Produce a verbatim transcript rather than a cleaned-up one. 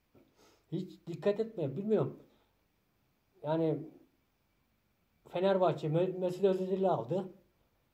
Hiç dikkat etmiyor. Bilmiyorum. Yani Fenerbahçe Mesut Özil'i aldı.